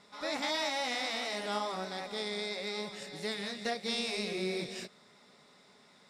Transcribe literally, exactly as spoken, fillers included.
है रौनक जिंदगी।